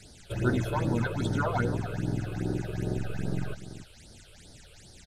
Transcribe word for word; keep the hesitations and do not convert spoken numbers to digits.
Pretty fun when it was dry.